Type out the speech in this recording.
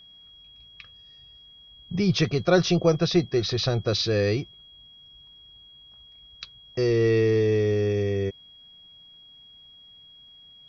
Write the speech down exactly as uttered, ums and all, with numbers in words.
dice che tra il cinquantasette e il sessantasei eh,